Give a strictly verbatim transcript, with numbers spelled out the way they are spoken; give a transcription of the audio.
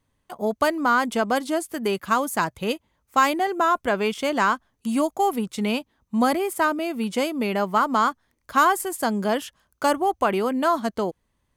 ઓપનમાં જબરજસ્ત દેખાવ સાથે ફાઇનલમાં પ્રવેશેલા યોકોવિચને મરે સામે વિજય મેળવવામાં ખાસ સંઘર્ષ કરવો પડ્યો ન હતો.